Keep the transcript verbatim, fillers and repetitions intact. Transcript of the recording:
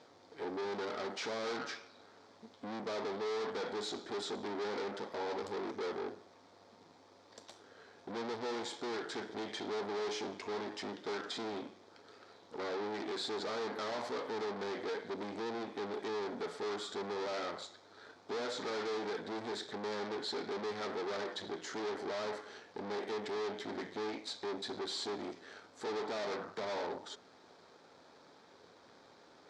And then uh, I charge you by the Lord that this epistle be read unto all the holy brethren. And then the Holy Spirit took me to Revelation twenty-two thirteen. And I read, it says, I am Alpha and Omega, the beginning and the end, the first and the last. Blessed are they that do his commandments, that they may have the right to the tree of life, and may enter into the gates into the city, for without are dogs.